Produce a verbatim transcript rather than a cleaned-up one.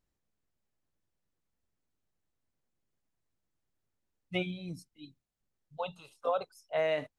Sim, sim. Muito históricos. É,